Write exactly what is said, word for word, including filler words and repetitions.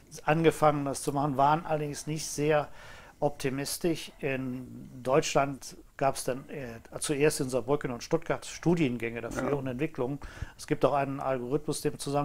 angefangen, das zu machen, waren allerdings nicht sehr optimistisch. In Deutschland gab es dann äh, zuerst in Saarbrücken und Stuttgart Studiengänge dafür ja. und Entwicklungen. Es gibt auch einen Algorithmus, dem zusammen